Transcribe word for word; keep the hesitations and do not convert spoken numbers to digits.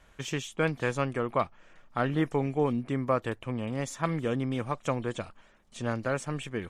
실시된 대선 결과 알리 봉고 은딘바 대통령의 삼 연임이 확정되자 지난달 삼십일